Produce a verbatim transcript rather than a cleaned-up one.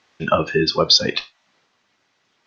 of his website.